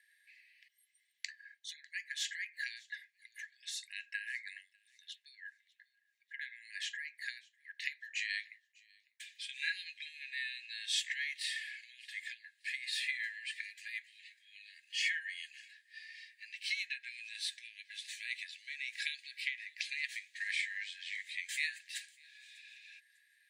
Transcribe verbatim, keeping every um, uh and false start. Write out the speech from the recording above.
So to make a straight cut across a diagonal of this board, I put it on my straight cut or taper jig. So now I'm gluing in this straight multicolored piece here. It's got maple, walnut, and cherry in it. And the key to doing this glue up is to make as many complicated clamping pressures as you can get.